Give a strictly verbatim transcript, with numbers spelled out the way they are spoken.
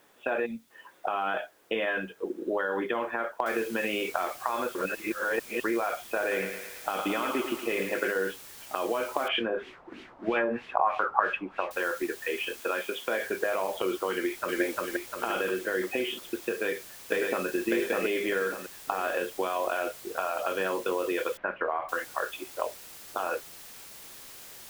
setting, uh, and where we don't have quite as many uh, promise in the relapse setting uh, beyond B T K inhibitors, uh, one question is when to offer C A R T-cell therapy to patients. And I suspect that that also is going to be something, something uh, that is very patient-specific, based on the disease behavior, uh, as well as uh, availability of a center offering C A R T-cell uh,